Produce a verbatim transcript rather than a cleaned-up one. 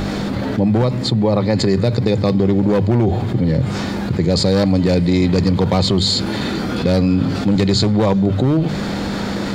membuat sebuah rangkaian cerita ketika tahun dua ribu dua puluh ya, ketika saya menjadi Danjen Kopassus dan menjadi sebuah buku